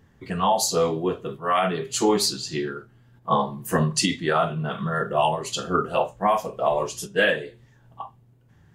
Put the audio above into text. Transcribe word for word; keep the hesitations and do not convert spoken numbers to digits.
We can also, with the variety of choices here, um, from T P I to net merit dollars to herd health profit dollars today,